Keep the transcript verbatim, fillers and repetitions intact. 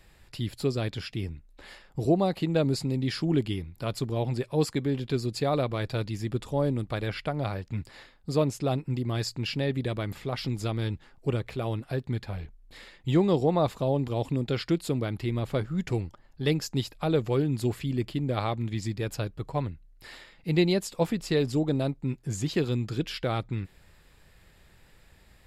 tief zur Seite stehen. Roma-Kinder müssen in die Schule gehen. Dazu brauchen sie ausgebildete Sozialarbeiter, die sie betreuen und bei der Stange halten. Sonst landen die meisten schnell wieder beim Flaschensammeln oder klauen Altmetall. Junge Roma-Frauen brauchen Unterstützung beim Thema Verhütung. Längst nicht alle wollen so viele Kinder haben, wie sie derzeit bekommen. In den jetzt offiziell sogenannten sicheren Drittstaaten